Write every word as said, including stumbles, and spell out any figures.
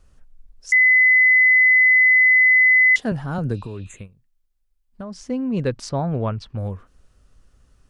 Shall have the gold chain. Now sing me that song once more.